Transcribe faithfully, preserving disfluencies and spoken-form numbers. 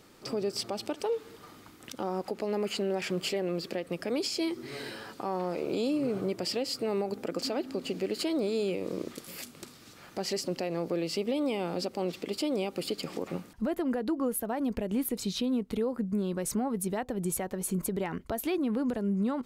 Ходят с паспортом, к уполномоченным нашим членам избирательной комиссии и непосредственно могут проголосовать, получить бюллетень и посредством тайного волеизъявления заполнить бюллетень и опустить их в урну. В этом году голосование продлится в течение трех дней – восьмого, девятого, десятого сентября. Последний выбран днем